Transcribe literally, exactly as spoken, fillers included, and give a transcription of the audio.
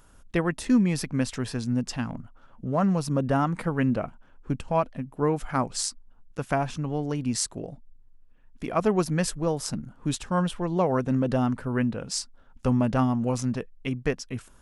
There were two music mistresses in the town. One was Madame Carinda, who taught at Grove House, the fashionable ladies' school. The other was Miss Wilson, whose terms were lower than Madame Carinda's, though Madame wasn't a bit a